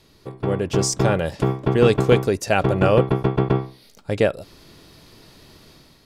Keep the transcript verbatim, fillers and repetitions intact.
were to just kind of really quickly tap a note, I get